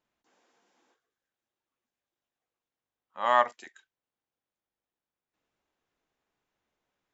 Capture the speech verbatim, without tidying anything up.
artik